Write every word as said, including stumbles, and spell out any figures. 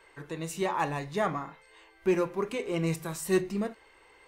pertenecía a la llama, pero porque en esta séptima